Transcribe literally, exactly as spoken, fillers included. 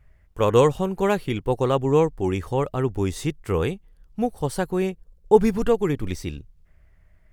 প্ৰদৰ্শন কৰা শিল্পকলাবোৰৰ পৰিসৰ আৰু বৈচিত্ৰ্যই মোক সঁচাকৈয়ে অভিভূত কৰি তুলিছিল।